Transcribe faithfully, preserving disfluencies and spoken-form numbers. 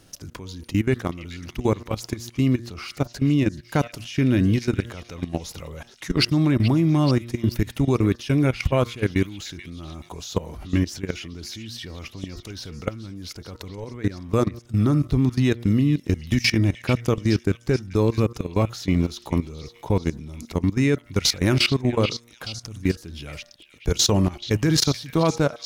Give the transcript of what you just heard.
Të pozitive kanë rezultuar pas testimit të shtatë mijë katërqind e njëzet e katër mostrave. Ky është numri më i madh i të infektuarve që nga shfaqja e virusit në Kosovë. Ministria e Shëndetësisë gjithashtu njoftoi se brenda njëzet e katër orëve janë dhënë nëntëmbëdhjetë mijë e dyqind e katërdhjetë e tetë doza të vaksinës kundër kovid nëntëmbëdhjetë, ndërsa janë shëruar katërdhjetë e gjashtë persona. E derisa situata